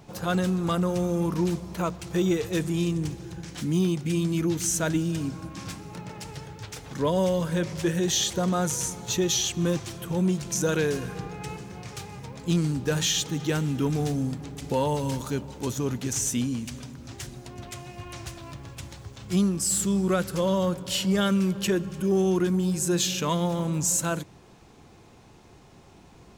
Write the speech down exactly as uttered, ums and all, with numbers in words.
تن منو رو تپه اوین میبینی رو صلیب، راه بهشتم از چشم تو میگذره، این دشت گندم و باغ بزرگ سیب. این صورت ها کیان که دور میز شام سر